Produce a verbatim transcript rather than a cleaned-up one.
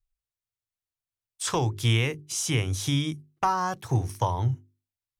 醋茄苋稀巴土房。